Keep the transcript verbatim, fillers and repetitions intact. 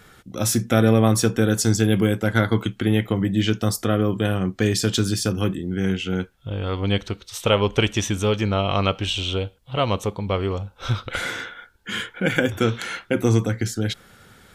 asi tá relevancia tej recenzie nebude taká, ako keď pri niekom vidíš, že tam strávil neviem, päťdesiat šesťdesiat hodín, vieš, že... Alebo niekto, kto strávil tritisíc hodín a, a napíše, že hra ma celkom bavila. je, to, je to zo také smiešné.